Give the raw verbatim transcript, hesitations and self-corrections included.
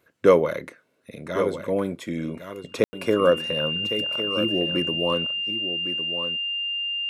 Doeg. And God Doeg. is going to God is take going care to of him. Take care he of will him. be the one. He will be the one